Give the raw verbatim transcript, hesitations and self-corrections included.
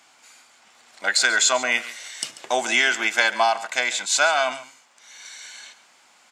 Like I said, there's so many, over the years we've had modifications. Some